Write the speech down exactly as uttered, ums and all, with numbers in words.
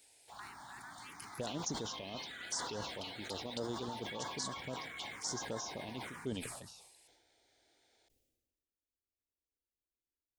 Der einzige Staat, der von dieser Sonderregelung Gebrauch gemacht hat, ist das Vereinigte Königreich.